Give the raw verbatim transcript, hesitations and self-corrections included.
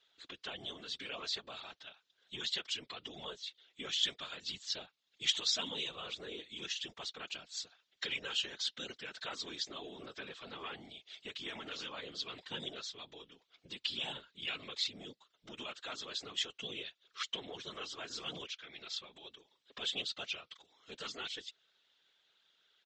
Пытанняў назбіралася багата. Ёсць аб чым падумаць, ёсць чым пагадзіцца, і што самае важнае, ёсць чым паспрачацца. Калі нашы эксперты адказваюць наогул на тэлефанаванні, якія мы называем званкамі на свабоду, дык я, Ян Максімюк, буду адказваць на ўсё тое, што можна назваць званочкамі на свабоду. Пачнем спачатку. Гэта значыць,